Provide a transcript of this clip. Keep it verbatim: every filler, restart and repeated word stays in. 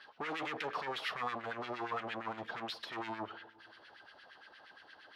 where we get the closed from and where we want maybe when it comes to